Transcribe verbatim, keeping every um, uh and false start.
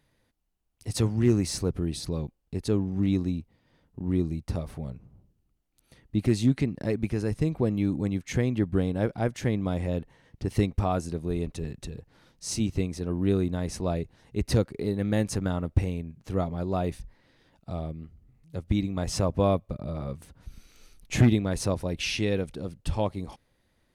it's a really slippery slope. It's a really, really tough one. Because you can, I, because I think when you when you've trained your brain, I've I've trained my head to think positively and to to see things in a really nice light. It took an immense amount of pain throughout my life, um, of beating myself up, of treating myself like shit, of of talking.